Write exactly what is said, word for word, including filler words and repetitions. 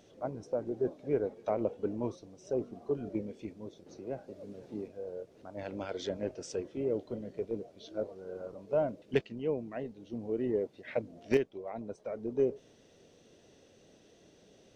عندنا استعدادات كبيرة تتعلق بالموسم الصيفي الكل بما فيه موسم سياحي بما فيه معناها المهرجانات الصيفية، وكنا كذلك في شهر رمضان. لكن يوم عيد الجمهورية في حد ذاته عندنا استعدادات